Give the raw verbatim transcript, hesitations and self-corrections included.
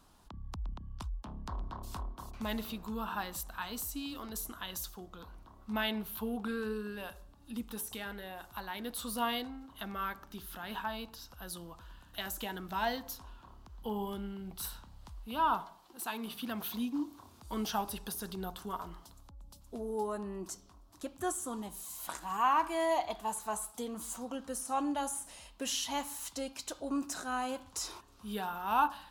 Meine Figur heißt Icy und ist ein Eisvogel. Mein Vogel liebt es gerne, alleine zu sein. Er mag die Freiheit, also er ist gerne im Wald und ja, ist eigentlich viel am Fliegen und schaut sich ein bisschen die Natur an. Und gibt es so eine Frage, etwas, was den Vogel besonders beschäftigt, umtreibt? Ja,